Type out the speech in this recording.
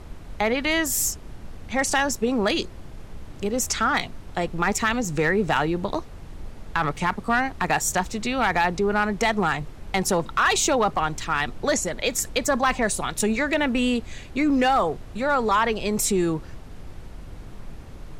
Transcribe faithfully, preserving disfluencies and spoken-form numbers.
And it is hairstylists being late. It is time. Like, my time is very valuable. I'm a Capricorn. I got stuff to do. I got to do it on a deadline. And so if I show up on time, listen, it's it's a black hair salon. So you're going to be, you know, you're allotting into